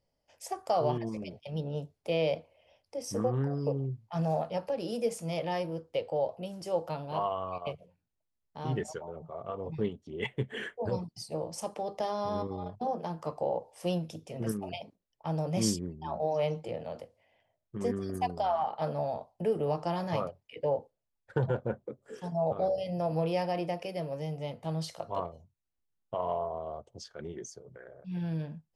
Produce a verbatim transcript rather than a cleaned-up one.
サッカーうは初めん。て見に行って、で、うすごく、ーん。あの、やっぱりいいですね、ライブって、こう、臨場感があっああ、て、あの、いいですよね。なんか、あの雰囲気。そうなんですよ。サポータうーん。のなんかこう、雰囲気っていうんでうん。すかね。あの、熱うん。心なうん。応援っていうので。う全然サッカーん。は、あの、ルールわからないんですはい。けど、あその応はい。援の盛り上がりだけでも全然楽しかったです。はい。ああ、確かにいいですよね。うん。